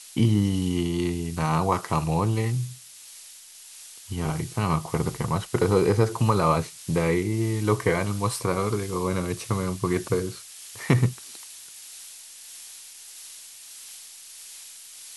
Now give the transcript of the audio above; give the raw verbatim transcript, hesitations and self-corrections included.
Y nada, guacamole. Y ahorita no me acuerdo qué más, pero eso, esa es como la base. De ahí lo que va en el mostrador, digo, bueno, échame un poquito de eso.